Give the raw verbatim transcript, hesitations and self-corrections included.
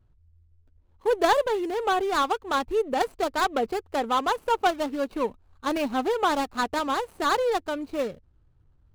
હું દર મહિને મારી આવકમાંથી દસ ટકા બચત કરવામાં સફળ રહ્યો છું અને હવે મારા ખાતામાં સારી રકમ છે.